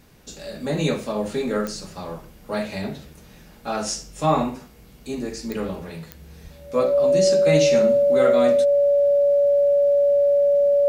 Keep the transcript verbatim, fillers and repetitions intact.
Many of our fingers of our right hand as thumb, index, middle and ring. But on this occasion we are going to